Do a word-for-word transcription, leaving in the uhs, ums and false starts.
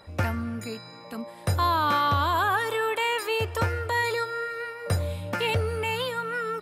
പട്ടം കിട്ടും ആരുടെ വിതുമ്പലും